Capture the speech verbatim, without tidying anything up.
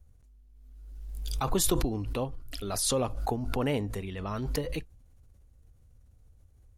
A questo punto, la sola componente rilevante è